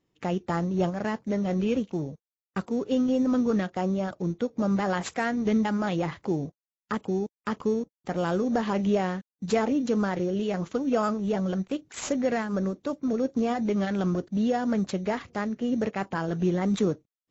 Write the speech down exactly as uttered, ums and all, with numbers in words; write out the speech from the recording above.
kaitan yang erat dengan diriku. Aku ingin menggunakannya untuk membalaskan dendam ayahku. Aku, aku, terlalu bahagia." Jari jemari Liang Fuyong yang lentik segera menutup mulutnya dengan lembut. Dia mencegah Tan Ki berkata lebih lanjut.